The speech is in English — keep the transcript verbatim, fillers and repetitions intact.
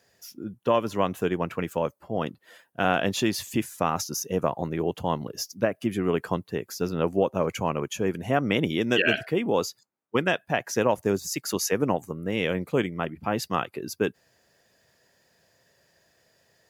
Divers run thirty-one twenty-five point, uh, and she's fifth fastest ever on the all-time list. That gives you really context, doesn't it, of what they were trying to achieve and how many. And the, yeah. the key was, when that pack set off, there was six or seven of them there, including maybe pacemakers. But